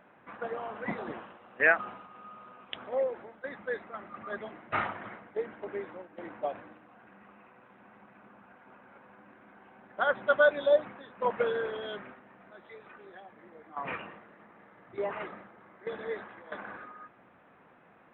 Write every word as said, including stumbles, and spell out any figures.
They are really. Yeah. Oh, from this distance, they don't seem to be so big, but that's the very latest of the machines we have here now. Yeah. P N H, yes.